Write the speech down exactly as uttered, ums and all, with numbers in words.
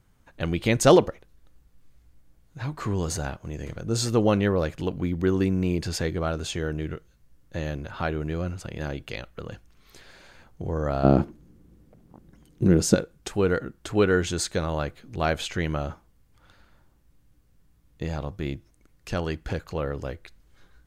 and we can't celebrate. How cruel is that when you think of it? This is the one year where like, look, we really need to say goodbye to this year and, new to, and hi to a new one. It's like, no, you can't really. Or uh, I'm going to set Twitter. Twitter's just going to like live stream a, yeah, it'll be Kelly Pickler like